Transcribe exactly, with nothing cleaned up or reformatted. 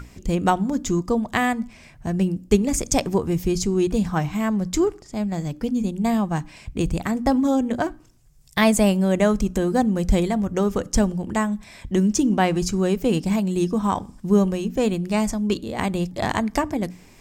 thấy bóng một chú công an và mình tính là sẽ chạy vội về phía chú ý để hỏi han một chút xem là giải quyết như thế nào và để thấy an tâm hơn nữa. Ai dè ngờ đâu thì tới gần mới thấy là một đôi vợ chồng cũng đang đứng trình bày với chú ấy về cái hành lý của họ vừa mới về đến ga xong bị ai đấy ăn cắp hay là